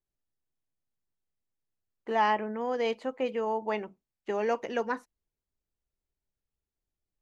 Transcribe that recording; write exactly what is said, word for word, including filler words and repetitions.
Claro, no, de hecho que yo, bueno, yo lo que lo más